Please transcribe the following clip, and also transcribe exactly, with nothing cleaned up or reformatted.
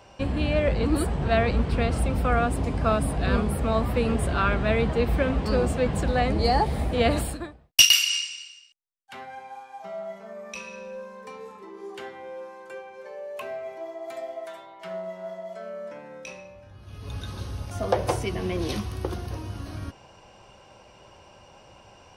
Here it's mm-hmm. very interesting for us because um, mm. small things are very different to mm. Switzerland. Yeah? Yes. So let's see the menu.